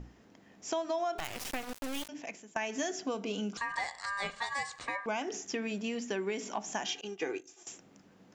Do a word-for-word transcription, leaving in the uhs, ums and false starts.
So lower back strengthening exercises will be included in fitness programs to reduce the risk of such injuries.